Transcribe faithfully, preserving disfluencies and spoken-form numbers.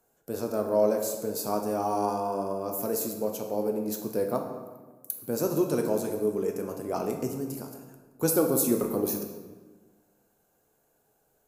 pensate al Rolex, pensate a fare si sboccia poveri in discoteca, pensate a tutte le cose che voi volete materiali e dimenticatele. Questo è un consiglio per quando siete